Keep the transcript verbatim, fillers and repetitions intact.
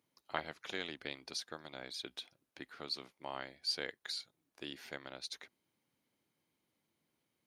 I have clearly been discriminated because of my sex, the feminist